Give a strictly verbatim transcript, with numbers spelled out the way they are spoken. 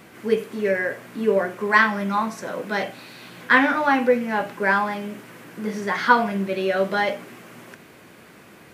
with your your growling also. But I don't know why I'm bringing up growling. This is a howling video, but